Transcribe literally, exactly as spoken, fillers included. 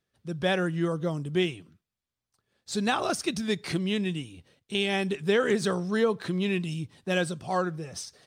the better you are going to be. So now let's get to the community. And there is a real community that is a part of this.